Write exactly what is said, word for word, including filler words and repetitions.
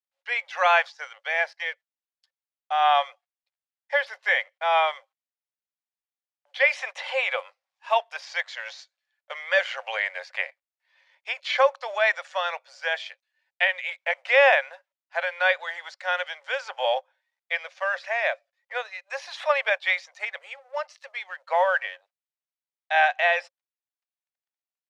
big drives to the basket. Um, here's the thing. Um, Jason Tatum helped the Sixers immeasurably in this game. He choked away the final possession. And he, again, had a night where he was kind of invisible in the first half. You know, this is funny about Jason Tatum. He wants to be regarded uh, as